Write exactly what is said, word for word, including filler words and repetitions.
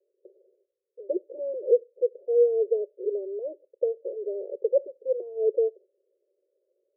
Bitcoin ist zu teuer, sagt Elon Musk. Das ist unser drittes Thema heute.